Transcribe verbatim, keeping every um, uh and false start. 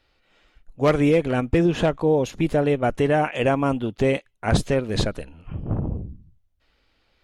Guardiek Lampedusako ospitale batera eraman dute azter dezaten.